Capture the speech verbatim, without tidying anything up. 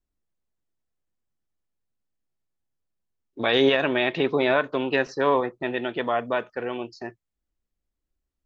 भाई यार मैं ठीक हूँ यार। तुम कैसे हो? इतने दिनों के बाद बात कर रहे हो मुझसे।